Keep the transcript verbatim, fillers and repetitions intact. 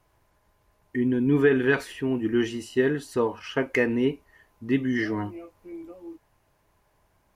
Une nouvelle version du logiciel sort chaque année début juin.